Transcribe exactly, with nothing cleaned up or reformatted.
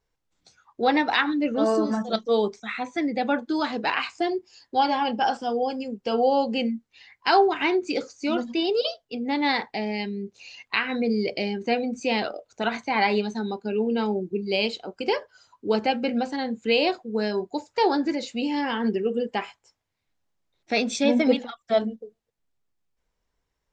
وانا بقى اعمل الرز اه مثلا. والسلطات، فحاسه ان ده برضو هيبقى احسن. واقعد اعمل بقى صواني وطواجن. او عندي اختيار بس تاني، ان انا آم، اعمل آم، زي ما انتي اقترحتي عليا، مثلا مكرونه وجلاش او كده، واتبل مثلا فراخ و- وكفته، وانزل اشويها عند الراجل تحت. فانت شايفه ممكن مين فعلا افضل؟ تعملي كده.